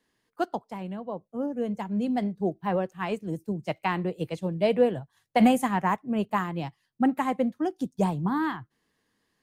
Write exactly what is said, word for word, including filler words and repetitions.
ก็ตกใจนะแบบเออเรือนจำนี่มันถูก privatize หรือถูกจัดการโดยเอกชนได้ด้วยเหรอแต่ในสหรัฐอเมริกาเนี่ยมันกลายเป็นธุรกิจใหญ่มาก